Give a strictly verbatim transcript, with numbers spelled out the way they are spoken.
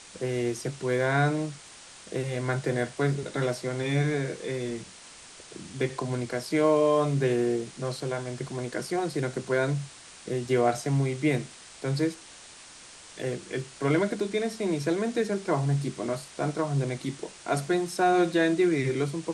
eh, se puedan eh, mantener pues relaciones eh, de comunicación, de no solamente comunicación, sino que puedan eh, llevarse muy bien. Entonces, eh, el problema que tú tienes inicialmente es el trabajo en equipo, no están trabajando en equipo. ¿Has pensado ya en dividirlos un poco?